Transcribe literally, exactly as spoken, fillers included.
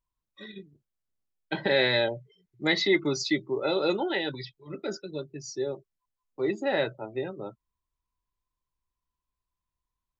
É, mas, tipo, tipo, eu, eu não lembro. Tipo, a única coisa que aconteceu. Pois é, tá vendo?